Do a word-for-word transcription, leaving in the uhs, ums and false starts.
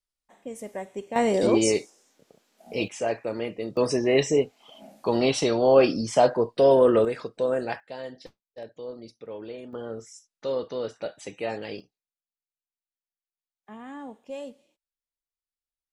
que se practica de dos. Y exactamente, entonces ese, con ese voy y saco todo, lo dejo todo en la cancha, todos mis problemas, todo, todo está, se quedan ahí. Ah, ok.